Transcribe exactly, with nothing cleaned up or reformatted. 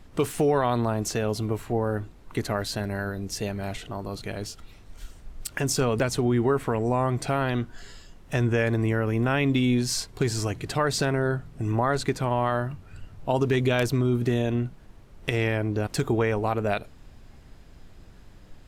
before online sales and before Guitar Center and Sam Ash and all those guys. And so that's what we were for a long time. And then in the early nineties, places like Guitar Center and Mars Guitar, all the big guys moved in and uh, took away a lot of that